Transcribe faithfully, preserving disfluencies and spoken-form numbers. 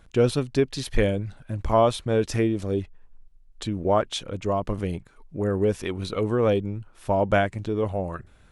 Joseph dipped his pen and paused meditatively to watch a drop of ink, wherewith it was overladen, fall back into the horn.